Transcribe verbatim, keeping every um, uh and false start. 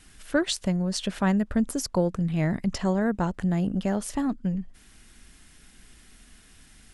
First thing was to find the Princess Goldenhair and tell her about the Nightingale's Fountain.